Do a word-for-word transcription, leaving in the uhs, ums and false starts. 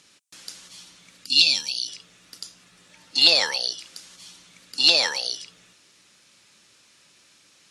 Laurel, laurel, laurel.